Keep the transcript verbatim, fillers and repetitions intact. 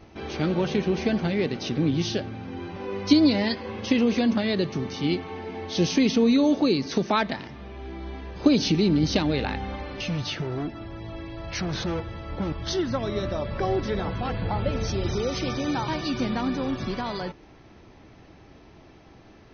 全国税收宣传月的启动仪式。今年税收宣传月的主题是税收优惠促发展，惠企利民向未来。需求收缩，为制造业的高质量发展，为解决税金的意见当中提到了。